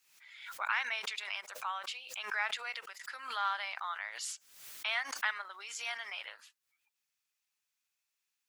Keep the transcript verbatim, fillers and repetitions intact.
where I majored in anthropology and graduated with cum laude honors. And I'm a Louisiana native.